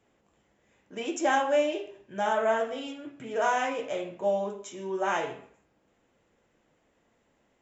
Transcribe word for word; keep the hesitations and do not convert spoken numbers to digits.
Li Jiawei, Naraina Pillai and Goh Chiew Lye